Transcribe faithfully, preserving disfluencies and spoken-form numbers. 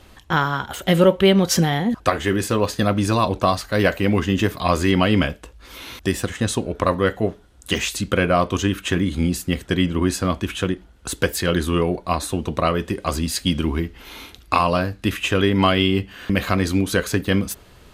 A v Evropě moc ne. Takže by se vlastně nabízela otázka, jak je možné, že v Asii mají med. Ty sršně jsou opravdu jako těžcí predátoři včelích hnízd, některé druhy se na ty včely specializují a jsou to právě ty asijský druhy. Ale ty včely mají mechanismus, jak se těm